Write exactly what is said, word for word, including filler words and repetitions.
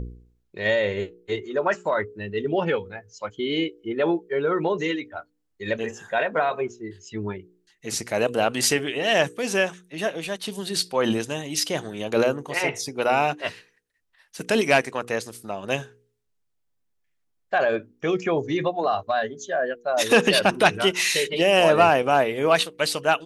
É, e- ele é o mais forte, né? Ele morreu, né? Só que ele é o, ele é o irmão dele, cara. Ele é- esse cara é brabo, hein, esse, esse um aí. Esse cara é brabo. E você vê- É, pois é. Eu já, eu já tive uns spoilers, né? Isso que é ruim. A galera não consegue É, segurar. é. Você tá ligado o que acontece no final, né? Cara, pelo que eu vi, vamos lá, vai. A gente já, já tá, a gente é Já tá adulto, aqui. já. Tem, tem Já é, spoiler. vai, vai. Eu acho que vai sobrar